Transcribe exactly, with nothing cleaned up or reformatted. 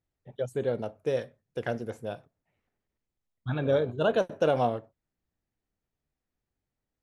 勉強するようになってって感じですね。ま、なんで、じゃなかったら、まあ